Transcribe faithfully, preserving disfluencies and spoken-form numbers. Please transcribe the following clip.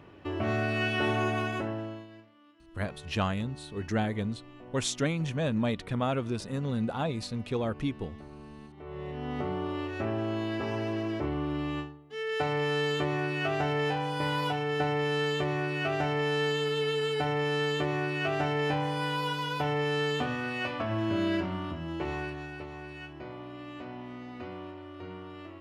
Perhaps giants or dragons or strange men might come out of this inland ice and kill our people.